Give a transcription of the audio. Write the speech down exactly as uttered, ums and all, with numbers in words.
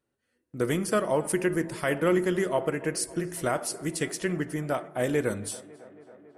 The wings are outfitted with hydraulically operated split flaps which extend between the ailerons.